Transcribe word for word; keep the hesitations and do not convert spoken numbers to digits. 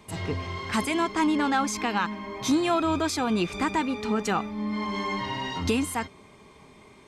作「風の谷のナウシカ」が金曜ロードショーに再び登場。原作